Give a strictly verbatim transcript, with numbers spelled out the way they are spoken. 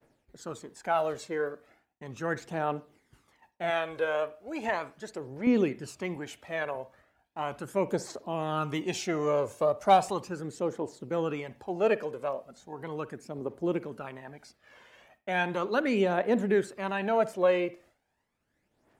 associate scholars here in Georgetown. And uh, we have just a really distinguished panel uh, to focus on the issue of uh, proselytism, social stability, and political development. So we're going to look at some of the political dynamics. And uh, let me uh, introduce, and I know it's late,